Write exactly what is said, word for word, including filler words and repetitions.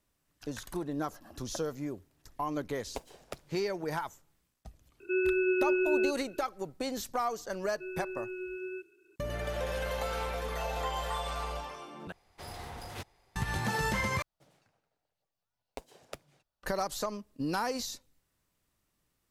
is good enough to serve you, honored guests. Here we have double duty duck with bean sprouts and red pepper. Cut up some nice